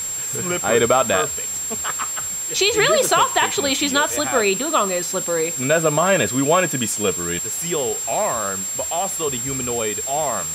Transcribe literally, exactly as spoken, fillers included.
Slippery. I ain't about that. Perfect. She's really soft, actually. She's not slippery. Dugong is slippery. And that's a minus. We want it to be slippery. The seal arms, but also the humanoid arms.